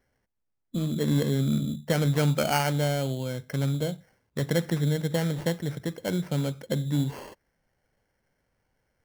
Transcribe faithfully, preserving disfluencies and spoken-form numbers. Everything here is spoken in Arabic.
م- ال- ال- تعمل جامب اعلى والكلام ده، يا تركز ان انت تعمل شكل فتتقل فما تأديش.